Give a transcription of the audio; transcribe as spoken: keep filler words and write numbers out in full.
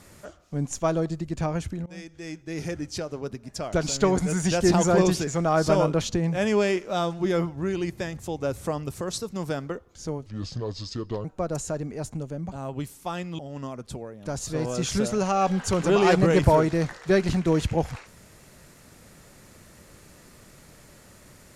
Wenn zwei Leute die Gitarre spielen, they, they, they hit each other with the guitars. Dann stoßen I mean, sie sich gegenseitig, die so nahe beieinander stehen. Anyway, um, we are really thankful that from the first of November, so, wir sind also sehr dankbar, dass seit dem ersten November, uh, we finally own auditorium. Dass wir so jetzt die Schlüssel uh, haben zu unserem really eigenen Gebäude. Wirklich ein Durchbruch.